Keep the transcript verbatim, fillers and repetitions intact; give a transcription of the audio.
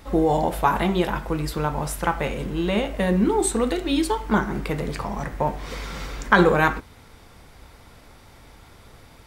può fare miracoli sulla vostra pelle, eh, non solo del viso ma anche del corpo. Allora,